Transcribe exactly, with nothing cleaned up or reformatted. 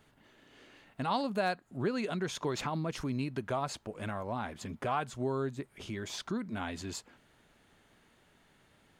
And all of that really underscores how much we need the gospel in our lives. And God's word here scrutinizes